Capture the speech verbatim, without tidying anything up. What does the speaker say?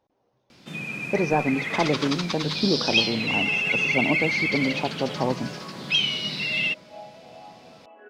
Bitte sage nicht Kalorien, wenn du Kilokalorien meinst. Das ist ein Unterschied um den Faktor tausend.